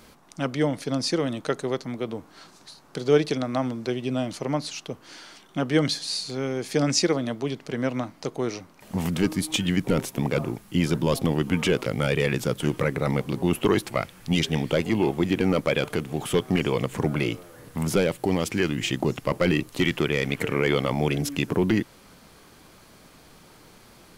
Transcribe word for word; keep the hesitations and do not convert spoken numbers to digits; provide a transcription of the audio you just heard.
объем финансирования, как и в этом году. Предварительно нам доведена информация, что объем финансирования будет примерно такой же. В две тысячи девятнадцатом году из областного бюджета на реализацию программы благоустройства Нижнему Тагилу выделено порядка двухсот миллионов рублей. В заявку на следующий год попали территория микрорайона Муринские пруды,